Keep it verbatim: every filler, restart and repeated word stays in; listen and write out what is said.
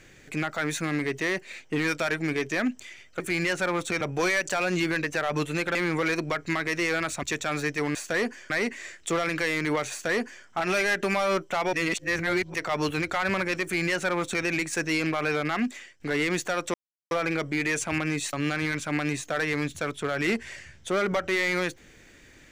నాకు కనిపిస్తుంది మీకైతే ఎనిమిదో తారీఖు మీకైతే ఇక్కడ ఇండియా సర్వర్స్ ఇలా బోయా ఛాలెంజ్ ఈవెంట్ అయితే రాబోతుంది. ఇక్కడ ఏమి ఇవ్వలేదు, బట్ మనకైతే ఏమైనా వచ్చే ఛాన్స్ అయితే వస్తాయి చూడాలి, ఇంకా ఏం రివార్డ్స్ వస్తాయి. అందులో టుమారో టాప్ కాబోతుంది, కానీ మనకైతే ఇండియా సర్వర్స్ అయితే లీక్స్ అయితే ఏం రాలేదన్నా. ఇంకా ఏమి ఇస్తారో చూడాలి, ఇంకా బీడీఎస్ సంబంధించి సంబంధించి సంబంధిస్తాడా ఏమి ఇస్తారో చూడాలి చూడాలి బట్